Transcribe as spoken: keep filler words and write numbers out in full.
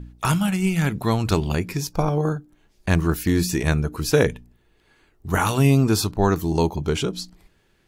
Amari had grown to like his power and refused to end the crusade. Rallying the support of the local bishops,